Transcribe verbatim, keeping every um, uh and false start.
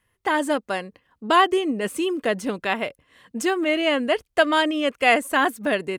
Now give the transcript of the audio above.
تازہ پن باد نسیم کا جھونکا ہے جو میرے اندر طمانینت کا احساس بھر دیتا ہے۔